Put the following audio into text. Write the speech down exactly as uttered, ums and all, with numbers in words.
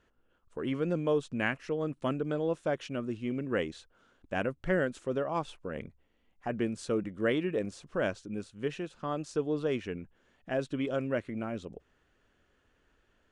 For even the most natural and fundamental affection of the human race, that of parents for their offspring, had been so degraded and suppressed in this vicious Han civilization as to be unrecognizable.